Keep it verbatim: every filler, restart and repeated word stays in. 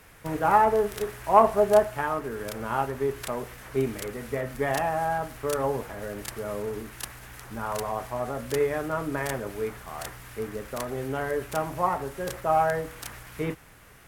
And out of, off of the counter and out of his coat, he made a dead grab for old Heron's throat. Now Lord thought of being a man of weak heart. He gets on his nerves somewhat at the start. He